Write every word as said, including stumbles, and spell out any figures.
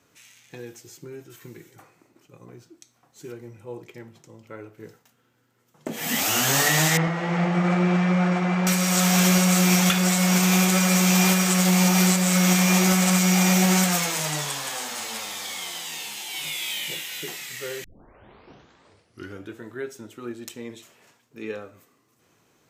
and it's as smooth as can be. So let me see if I can hold the camera still and try it up here. We have different grits, and it's really easy to change the uh,